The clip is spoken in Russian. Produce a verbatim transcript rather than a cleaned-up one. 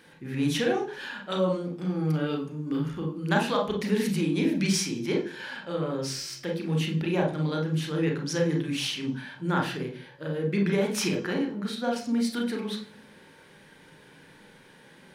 Вечером э, э, нашла подтверждение в беседе э, с таким очень приятным молодым человеком, заведующим нашей э, библиотекой в Государственном институте русского.